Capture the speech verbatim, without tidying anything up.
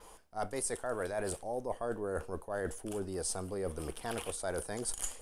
uh, basic hardware. That is all the hardware required for the assembly of the mechanical side of things.